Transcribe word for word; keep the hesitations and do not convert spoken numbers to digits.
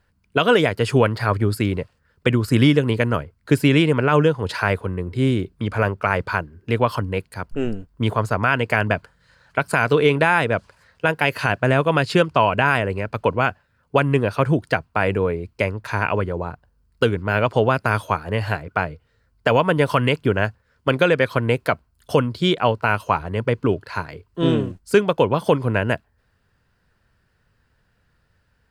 แล้วก็เลยอยากจะชวนชาว พี ยู ซี เนี่ยไปดูซีรีส์เรื่องนี้กันหน่อยคือซีรีส์เนี่ยมันเล่าเรื่องของชายคนหนึ่งที่มีพลังกลายพันธุ์เรียกว่า Connect ครับมีความสามารถในการแบบรักษาตัวเองได้แบบร่างกายขาดไปแล้วก็มาเชื่อมต่อได้อะไรเงี้ยปรากฏว่าวันหนึ่งอ่ะเขาถูกจับไปโดยแก๊งค้าอวัยวะตื่นมาก็พบว่าตาขวาเนี่ยหายไปแต่ว่ามันยัง Connect อยู่นะมันก็เลยไป Connect กับคนที่เอาตาขวาเนี่ยไปปลูกถ่ายซึ่งปรากฏว่าคนคนนั้นอ่ะ